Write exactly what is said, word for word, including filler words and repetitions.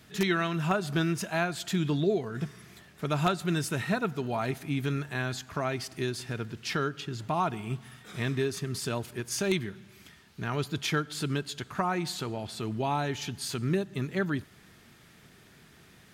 to your own husbands as to the Lord, for the husband is the head of the wife, even as Christ is head of the church, his body, and is himself its Savior. Now as the church submits to Christ, so also wives should submit in everything